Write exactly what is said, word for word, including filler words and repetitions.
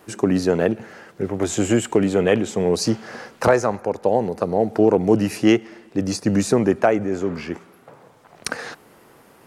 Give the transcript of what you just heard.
collisionnels. Les processus collisionnels sont aussi très importants, notamment pour modifier les distributions des tailles des objets.